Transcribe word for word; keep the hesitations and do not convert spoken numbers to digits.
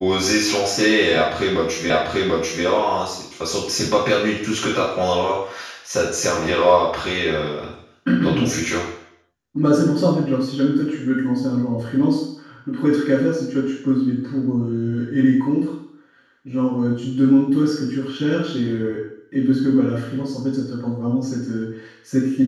oser se lancer et après bah tu verras après bah tu verras hein. C'est- de toute façon c'est pas perdu, tout ce que tu apprendras ça te servira après euh, dans ton futur. Bah, c'est pour ça, en fait, genre, si jamais toi tu veux te lancer un jour en freelance, le premier truc à faire, c'est que tu vois, tu poses les pour euh, et les contre. Genre, euh, tu te demandes toi ce que tu recherches et, euh, et parce que bah, la freelance, en fait, ça te apporte vraiment cette, euh, cette